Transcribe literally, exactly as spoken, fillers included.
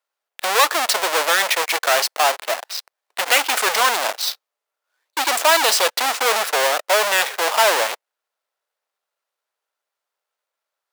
and welcome to the Laverne Church of Christ podcast, and thank you for joining us. You can find us at two forty-four Old Nashville Highway